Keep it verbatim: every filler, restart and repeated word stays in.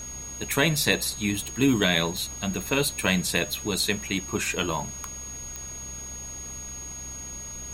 The train sets used blue rails, and the first train sets were simply push-along.